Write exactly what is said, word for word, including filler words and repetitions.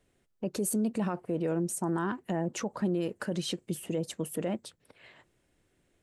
Ya kesinlikle hak veriyorum sana. Ee, çok hani karışık bir süreç bu süreç.